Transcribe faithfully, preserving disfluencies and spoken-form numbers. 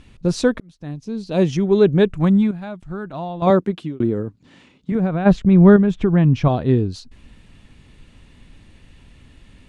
The circumstances, as you will admit when you have heard all, are peculiar. You have asked me where Mister Renshaw is.